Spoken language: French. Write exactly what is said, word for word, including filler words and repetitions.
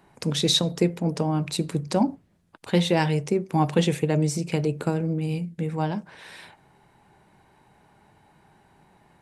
Donc j'ai chanté pendant un petit bout de temps. Après j'ai arrêté. Bon, après j'ai fait la musique à l'école, mais, mais voilà.